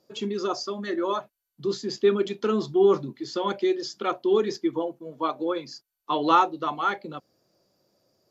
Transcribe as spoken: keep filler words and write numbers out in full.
otimização melhor do sistema de transbordo, que são aqueles tratores que vão com vagões ao lado da máquina,